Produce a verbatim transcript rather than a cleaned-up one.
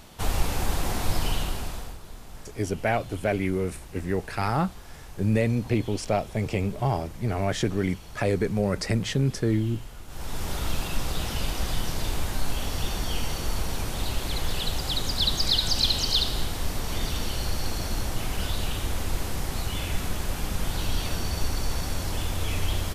Is about the value of, of your car, and then people start thinking, oh, you know, I should really pay a bit more attention to